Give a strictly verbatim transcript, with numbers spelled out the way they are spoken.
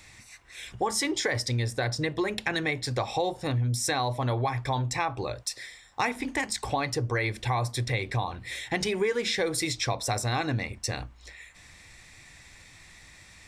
What's interesting is that Niblink animated the whole film himself on a Wacom tablet. I think that's quite a brave task to take on, and he really shows his chops as an animator.